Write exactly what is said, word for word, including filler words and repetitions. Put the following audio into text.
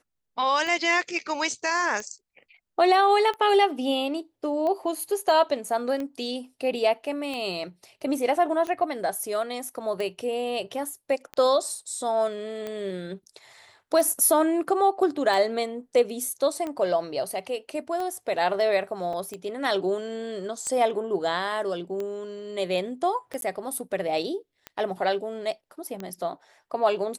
Hola Jackie, ¿cómo estás? Hola, hola Paula, bien, ¿y tú? Justo estaba pensando en ti. Quería que me, que me hicieras algunas recomendaciones como de qué, qué aspectos son, pues son como culturalmente vistos en Colombia. O sea, ¿qué, qué puedo esperar de ver? Como si tienen algún, no sé, algún lugar o algún evento que sea como súper de ahí. A lo mejor algún, eh, ¿cómo se llama esto? Como algún